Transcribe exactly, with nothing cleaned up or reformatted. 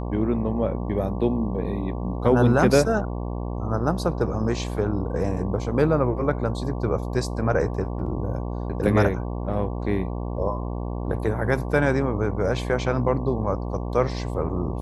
بيقولوا ان هم بيبقى عندهم انا مكون كده. اللمسه انا اللمسه بتبقى مش في ال... يعني البشاميل، انا بقول لك لمستي بتبقى في تيست مرقه ال- الدجاج، المرقه. اه اوكي. اه، لكن الحاجات التانية دي ما بيبقاش فيها عشان برضو ما تكترش في